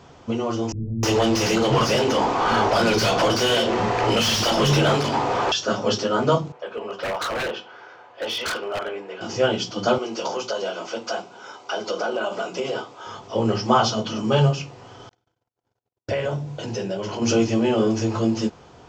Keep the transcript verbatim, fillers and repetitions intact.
Venimos de un coincidiendo por ciento, cuando el transporte no se está cuestionando. Se está cuestionando el que unos trabajadores exigen unas reivindicaciones totalmente justas ya que afectan al total de la plantilla, a unos más, a otros menos, pero entendemos que un servicio mínimo de un cinco